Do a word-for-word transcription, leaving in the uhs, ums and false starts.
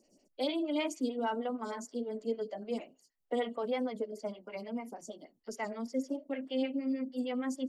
El inglés sí lo hablo más y lo entiendo también, pero el coreano, yo no sé, el coreano me fascina. O sea, no sé si es porque es un idioma así